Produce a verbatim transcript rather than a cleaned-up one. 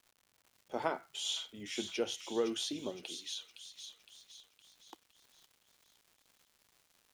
Perhaps you should just grow sea monkeys.